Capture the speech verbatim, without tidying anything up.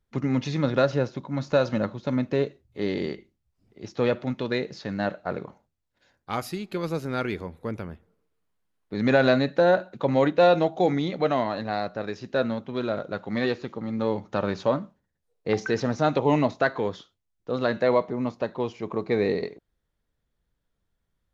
Pues muchísimas gracias. ¿Tú cómo estás? Mira, justamente eh, estoy a punto de cenar algo. Ah, sí, ¿qué vas a cenar, viejo? Cuéntame. Pues mira, la neta, como ahorita no comí, bueno, en la tardecita no tuve la, la comida, ya estoy comiendo tardezón. Este, se me están antojando unos tacos. Entonces, la neta, voy a pedir unos tacos, yo creo que de